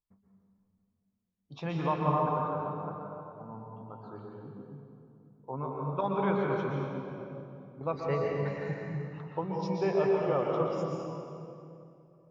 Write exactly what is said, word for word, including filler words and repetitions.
İçine yulaflanan da katıyorlar bu arada. Onu unuttum bak söylemeyi. Onu donduruyorsun içine. Yulaf sevmiyorum. Onun içinde akıyor abi. Çok